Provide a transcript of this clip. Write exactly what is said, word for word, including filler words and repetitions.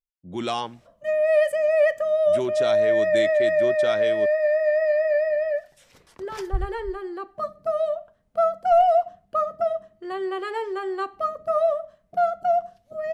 गुलाम जो चाहे वो देखे, जो चाहे वो